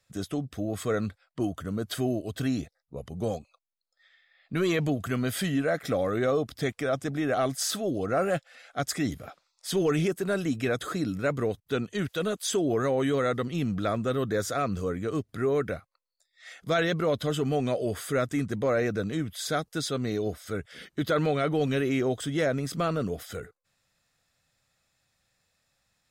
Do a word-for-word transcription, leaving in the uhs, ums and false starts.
Det stod på förrän bok nummer två och tre var på gång. Nu är bok nummer fyra klar och jag upptäcker att det blir allt svårare att skriva. Svårigheterna ligger att skildra brotten utan att såra och göra de inblandade och dess anhöriga upprörda. Varje brott har så många offer att det inte bara är den utsatte som är offer, utan många gånger är också gärningsmannen offer.